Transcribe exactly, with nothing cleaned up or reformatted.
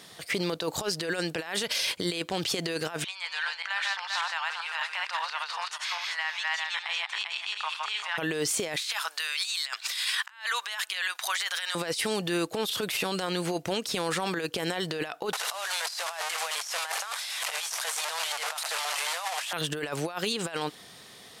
Circuit de motocross de Laune-Plage. Les pompiers de Gravelines et de Laune-Plage sont intervenus vers quatorze heures trente. La victime a été évacuée vers le C H R de Lille. À l'Aubergue, le projet de rénovation ou de construction d'un nouveau pont qui enjambe le canal de la Haute-Holme sera dévoilé ce matin. Le vice-président du département du Nord en charge de la voirie, Valentin